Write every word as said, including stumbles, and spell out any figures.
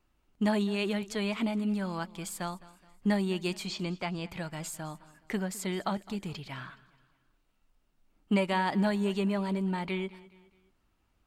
너희의 열조의 하나님 여호와께서 너희에게 주시는 땅에 들어가서 그것을 얻게 되리라. 내가 너희에게 명하는 말을